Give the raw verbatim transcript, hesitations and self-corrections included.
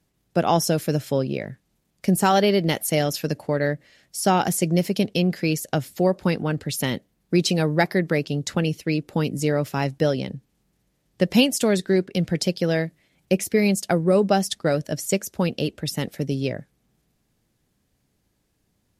but also for the full year. Consolidated net sales for the quarter saw a significant increase of four point one percent, reaching a record-breaking twenty-three point zero five billion dollars. The Paint Stores Group, in particular, experienced a robust growth of six point eight percent for the year.